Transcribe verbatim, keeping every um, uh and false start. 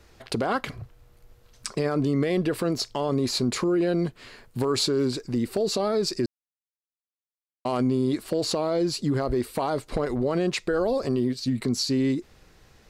to back. And the main difference on the Centurion versus the full size is on the full size, you have a five point one inch barrel, and you, you can see